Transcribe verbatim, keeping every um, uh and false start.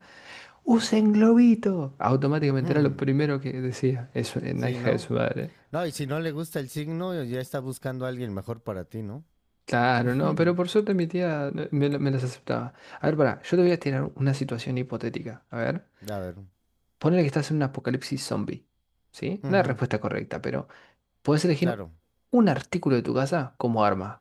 Usen globito. Automáticamente era lo Mm, primero que decía. Eso, una sí, hija de ¿no? su madre. No, y si no le gusta el signo, ya está buscando a alguien mejor para ti, ¿no? Claro, no, pero por suerte mi tía eh, me, la- me las aceptaba. A ver, pará, yo te voy a tirar una situación hipotética. A ver, A ver. ponle que estás en un apocalipsis zombie. ¿Sí? No es la Ujú, respuesta correcta, pero puedes elegir claro. un artículo de tu casa como arma.